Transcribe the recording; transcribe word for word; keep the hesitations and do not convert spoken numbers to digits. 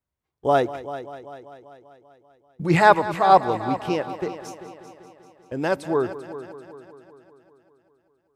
Like, we have a problem we can't fix. And that's where